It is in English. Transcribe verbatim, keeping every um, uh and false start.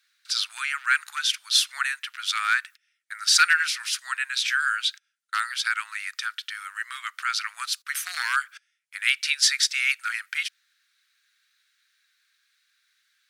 Missus William Rehnquist was sworn in to preside, and the senators were sworn in as jurors. Congress had only attempted to remove a president once before, in eighteen sixty-eight in the impeachment.